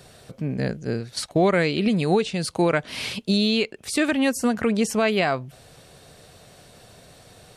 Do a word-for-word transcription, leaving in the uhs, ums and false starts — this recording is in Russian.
скоро или не очень скоро. И все вернется на круги своя.